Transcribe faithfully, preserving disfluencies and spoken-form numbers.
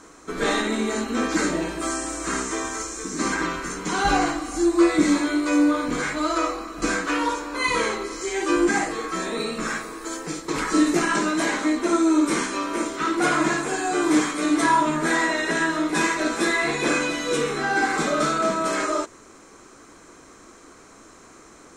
Benny and the Jets. Oh, so weird and wonderful. Oh, man, she's ready for me. She's got electric boots. I'm gonna have to, and all around like a train. Oh.